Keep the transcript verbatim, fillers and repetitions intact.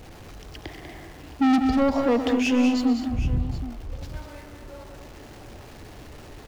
Неплохо эту жизнь.